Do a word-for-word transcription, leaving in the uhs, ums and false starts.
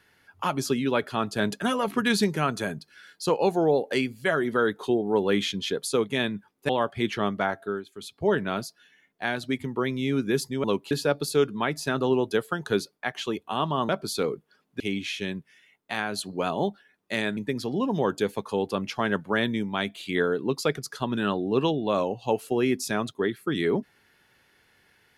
Obviously, you like content, and I love producing content. So overall, a very, very cool relationship. So again, thank all our Patreon backers for supporting us as we can bring you this new location. This episode might sound a little different because actually I'm on episode vacation as well. And things a little more difficult. I'm trying a brand new mic here. It looks like it's coming in a little low. Hopefully it sounds great for you.